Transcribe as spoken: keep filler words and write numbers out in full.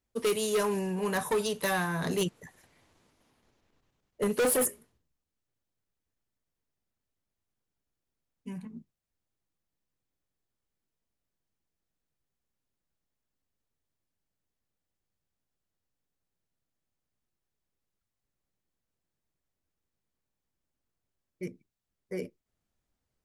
putería, un, una joyita linda. Entonces, ujú, sí, sí.